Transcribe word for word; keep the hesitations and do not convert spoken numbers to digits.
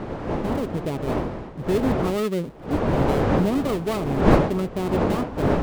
Better together. J D Power with number one customer satisfaction.